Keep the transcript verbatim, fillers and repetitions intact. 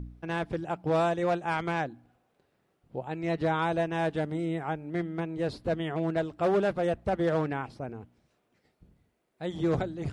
لنا في الأقوال والأعمال، وأن يجعلنا جميعا ممن يستمعون القول فيتبعون أحسنه. أيها الإخوة